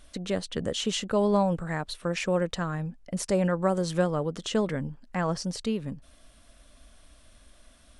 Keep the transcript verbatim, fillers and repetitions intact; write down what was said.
suggested that she should go alone perhaps for a shorter time and stay in her brother's villa with the children, Alice and Stephen.